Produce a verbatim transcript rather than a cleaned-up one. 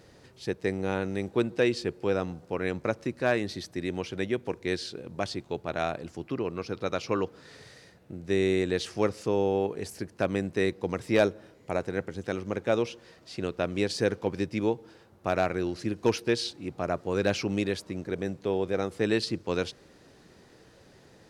se tengan en cuenta y se puedan poner en práctica. Insistiremos en ello porque es básico para el futuro. No se trata solo del esfuerzo estrictamente comercial para tener presencia en los mercados, sino también ser competitivo para reducir costes y para poder asumir este incremento de aranceles y poder